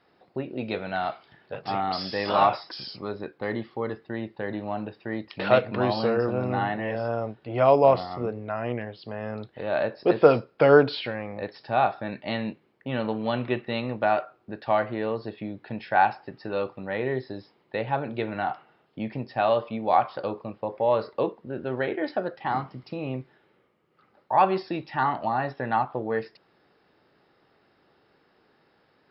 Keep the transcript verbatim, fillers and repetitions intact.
completely given up. Um, they sucks. lost, was it thirty-four to three, thirty-one to three to Cut Nick Bruce Mullins Irvin, and the Niners. Yeah, y'all lost um, to the Niners, man. Yeah, it's with it's, the third string. It's tough, and and you know the one good thing about the Tar Heels, if you contrast it to the Oakland Raiders, is they haven't given up. You can tell if you watch the Oakland football, is Oak, the, the Raiders have a talented team. Obviously, talent-wise, they're not the worst.